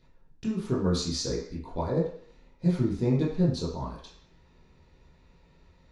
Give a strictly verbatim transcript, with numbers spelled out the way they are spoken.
Do for mercy's sake be quiet. Everything depends upon it.